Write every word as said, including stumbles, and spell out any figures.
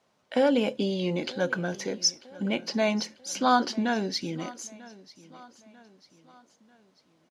Earlier E-unit locomotives were nicknamed "slant-nose units".